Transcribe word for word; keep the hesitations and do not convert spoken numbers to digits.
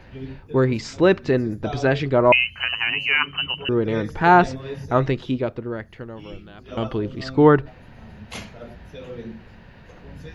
where he slipped and the possession got all through an errant pass. I don't think he got the direct turnover on that, but I don't believe he scored.